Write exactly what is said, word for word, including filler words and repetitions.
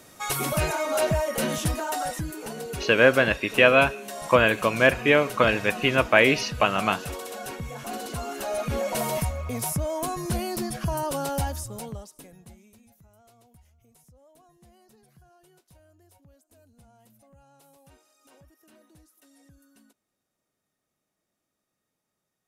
Se ve beneficiada con el comercio con el vecino país Panamá.